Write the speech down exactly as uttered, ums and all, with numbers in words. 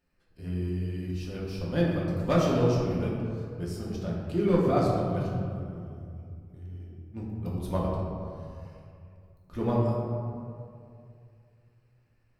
יישאר שמן, והתקווה שלו שהוא ירד ב-עשרים ושתיים קילו, ואז הוא הולך לרוץ מרתון. כלומר,